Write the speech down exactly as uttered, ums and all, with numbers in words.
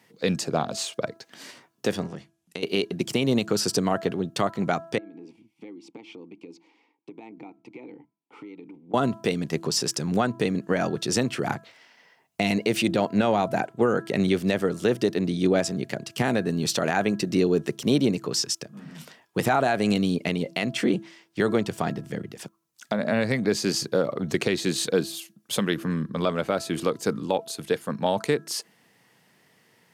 into that aspect. Definitely. It, it, the Canadian ecosystem market, we're talking about payment, is very special because the bank got together, created one payment ecosystem, one payment rail, which is Interac. And if you don't know how that works and you've never lived it in the U S and you come to Canada and you start having to deal with the Canadian ecosystem, without having any any entry, you're going to find it very difficult. And, and I think this is uh, the case as, as somebody from eleven F S who's looked at lots of different markets.